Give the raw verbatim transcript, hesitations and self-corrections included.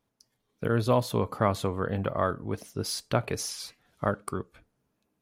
There is also a crossover into art with the Stuckists art group.